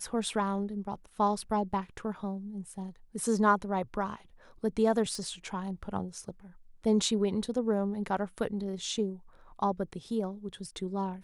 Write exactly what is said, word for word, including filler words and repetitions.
his horse round and brought the false bride back to her home and said, "This is not the right bride. Let the other sister try and put on the slipper." Then she went into the room and got her foot into the shoe, all but the heel, which was too large.